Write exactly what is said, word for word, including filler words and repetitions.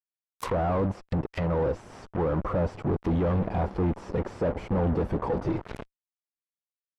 Crowds and analysts were impressed with the young athlete's exceptional difficulty.